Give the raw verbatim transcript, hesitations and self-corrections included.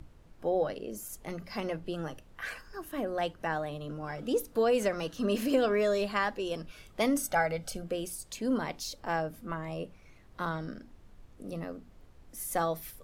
boys and kind of being like, I don't know if I like ballet anymore. These boys are making me feel really happy, and then started to base too much of my, um, you know, self